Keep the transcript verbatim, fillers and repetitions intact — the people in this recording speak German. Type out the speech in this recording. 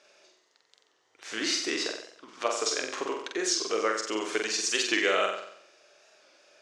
wichtig, was das Endprodukt ist? Oder sagst du, für dich ist wichtiger,